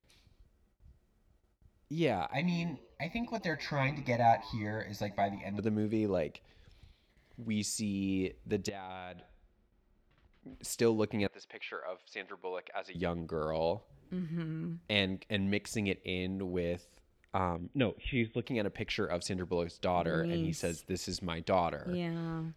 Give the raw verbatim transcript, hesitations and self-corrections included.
Yeah, I mean, I think what they're trying to get at here is like by the end of the movie, like we see the dad still looking at this picture of Sandra Bullock as a young girl, mm-hmm. and and mixing it in with um no, she's looking at a picture of Sandra Bullock's daughter, niece. And he says, "This is my daughter." Yeah.